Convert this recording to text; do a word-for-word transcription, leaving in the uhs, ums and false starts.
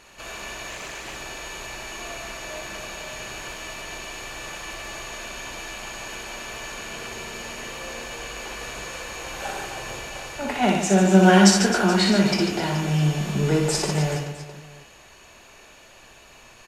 Okay, so as a last precaution, I take down the lids to their